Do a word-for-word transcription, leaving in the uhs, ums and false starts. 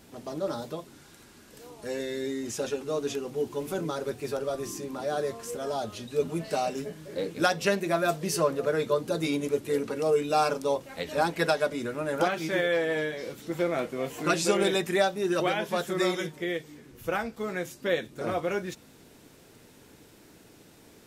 abbandonato e il sacerdote ce lo può confermare perché sono arrivati questi maiali extra largi, due quintali, eh, la gente che aveva bisogno, però i contadini, perché per loro il lardo eh, è anche da capire, non è una scusa un attimo, ma ci sono le triadi, abbiamo fatto dei... perché Franco è un esperto, eh. no? Però